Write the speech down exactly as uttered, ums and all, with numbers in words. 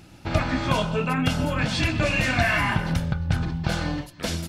Fatti sotto, dammi pure cento lire!